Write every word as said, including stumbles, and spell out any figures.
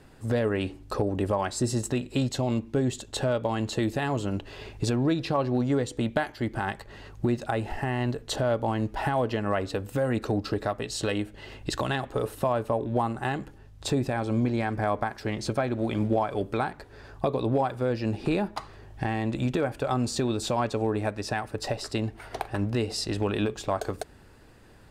Very cool device. This is the Eton Boost Turbine two thousand. It's a rechargeable U S B battery pack with a hand turbine power generator. Very cool trick up its sleeve. It's got an output of five volt one amp, two thousand milliamp hour battery, and it's available in white or black. I've got the white version here, and you do have to unseal the sides. I've already had this out for testing, and this is what it looks like.